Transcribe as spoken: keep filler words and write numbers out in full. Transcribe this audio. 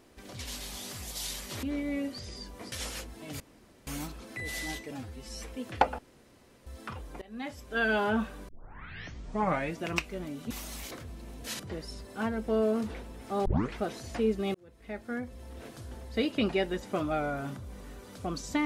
Here's uh, it's not gonna be sticky. The next uh, fries that I'm gonna use this edible all plus seasoning with pepper. So you can get this from uh from Sam.